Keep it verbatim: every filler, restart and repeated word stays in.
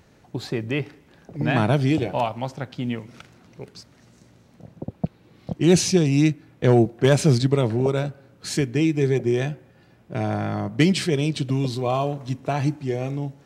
o C D. Né? Maravilha. Ó, mostra aqui, Nil. Ops. Esse aí é o Peças de Bravura, C D e D V D, uh, bem diferente do usual, guitarra e piano,